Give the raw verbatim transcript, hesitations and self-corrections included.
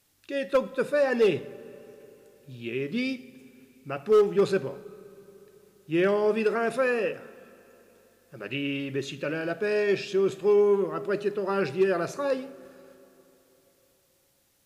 Qu'est-ce que tu fais, Annie? Il a dit, ma pauvre, je ne sais pas. Il a envie de rien faire. Elle m'a dit, ben, si tu allais à la pêche, si on se trouve, après cet orage d'hier, la seraille.